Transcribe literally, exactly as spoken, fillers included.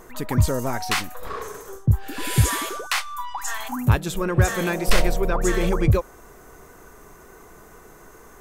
to conserve oxygen. I just wanna rap for ninety seconds without breathing, here we go.